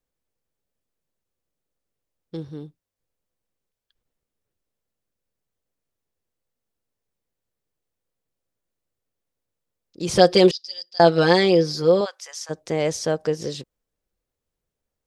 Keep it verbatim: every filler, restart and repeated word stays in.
Ujú. E só temos de tratar bem os outros, é só, te- é só coisas.